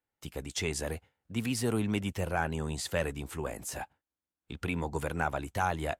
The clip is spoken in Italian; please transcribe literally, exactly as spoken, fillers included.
tattica di Cesare, divisero il Mediterraneo in sfere di influenza. Il primo governava l'Italia